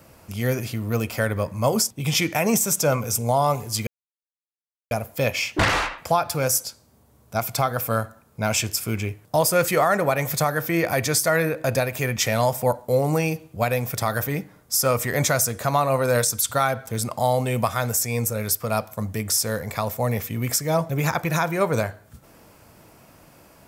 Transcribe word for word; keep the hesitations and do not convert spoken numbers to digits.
the year that he really cared about most. You can shoot any system as long as you got a fish. Plot twist, that photographer now shoots Fuji. Also, if you are into wedding photography, I just started a dedicated channel for only wedding photography. So if you're interested, come on over there, subscribe. There's an all new behind the scenes that I just put up from Big Sur in California a few weeks ago. I'd be happy to have you over there.